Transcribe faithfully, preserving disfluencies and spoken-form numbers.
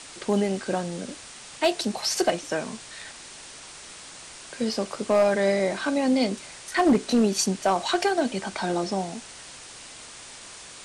도는 그런 하이킹 코스가 있어요. 그래서 그거를 하면은 산 느낌이 진짜 확연하게 다 달라서